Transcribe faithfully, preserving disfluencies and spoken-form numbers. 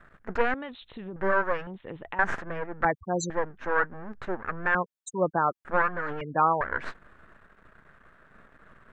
The damage to the buildings is estimated by President Jordan to amount to about four million dollars.